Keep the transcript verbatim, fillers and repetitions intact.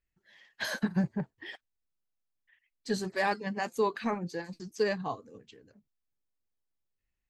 就是不要跟他做抗争是最好的，我觉得。